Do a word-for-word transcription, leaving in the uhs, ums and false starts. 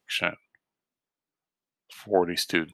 forty students.